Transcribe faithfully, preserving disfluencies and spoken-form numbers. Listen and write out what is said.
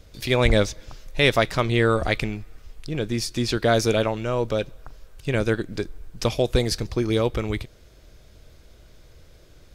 feeling of, hey, if I come here, I can, you know, these these are guys that I don't know, but you know, they're the, the whole thing is completely open. We can